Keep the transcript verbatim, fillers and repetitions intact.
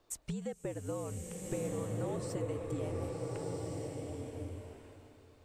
Pide perdón, pero no se detiene.